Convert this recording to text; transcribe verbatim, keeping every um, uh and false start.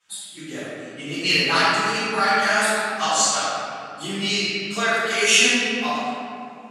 You get it. You need me to not do any broadcast? I'll stop. You need clarification? I'll